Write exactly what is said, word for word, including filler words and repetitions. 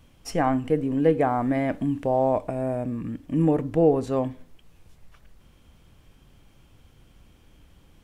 sia anche di un legame un po' ehm, morboso.